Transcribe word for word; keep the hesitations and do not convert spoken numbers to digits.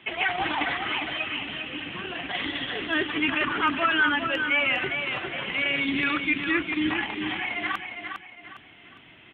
C'est les quatre trampoles en à côté. Et il est occupé aussi.